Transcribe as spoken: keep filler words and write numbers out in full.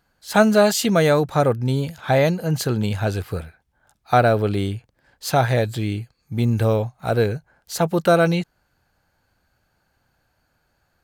सानजा सीमायाव भारतनि हायेन ओनसोलनि हाजोफोर, आरावली, सह्याद्री, विंध्य आरो सापुतारानि